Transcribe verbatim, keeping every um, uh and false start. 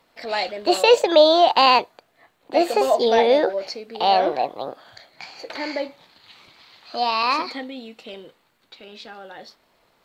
This is me, and this is you, and living. September. Yeah. September, you came changed our lives.